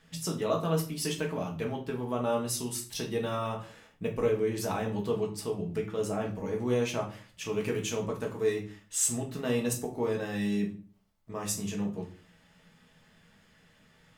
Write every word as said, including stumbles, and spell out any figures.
co dělat, ale spíš jsi taková demotivovaná, nesoustředěná, neprojevuješ zájem o to, o co obvykle zájem projevuješ a člověk je většinou pak takovej smutnej, nespokojený, máš sníženou pod.